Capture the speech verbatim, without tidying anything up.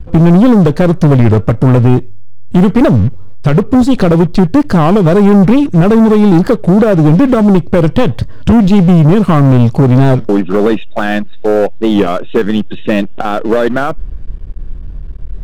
பின்னணியில் இந்த கருத்து வெளியிடப்பட்டுள்ளது. இருப்பினும் தடுப்பூசி கடவுச்சீட்டு கால வரையின்றி நடைமுறையில் இருக்கக்கூடாது என்று டொமினிக் பெர்டெட் டூ ஜி பி நேர்காணலில் கூறினார். We've released plans for the uh, seventy percent uh, roadmap.